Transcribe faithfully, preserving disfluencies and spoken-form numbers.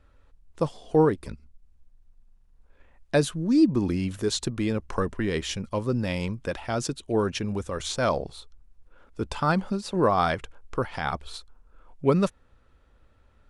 the Horican, as we believe this to be an appropriation of the name that has its origin with ourselves. The time has arrived, perhaps, when the